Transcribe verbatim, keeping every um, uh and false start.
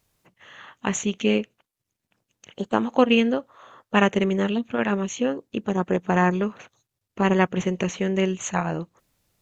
Así que estamos corriendo para terminar la programación y para prepararlos para la presentación del sábado.